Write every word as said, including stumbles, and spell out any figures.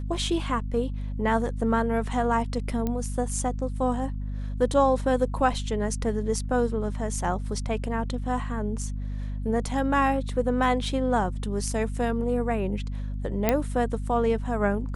Was she happy, now that the manner of her life to come was thus settled for her, that all further question as to the disposal of herself was taken out of her hands, and that her marriage with the man she loved was so firmly arranged that no further folly of her own